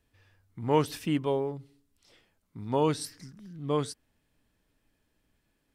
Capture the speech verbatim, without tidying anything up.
most feeble, most, most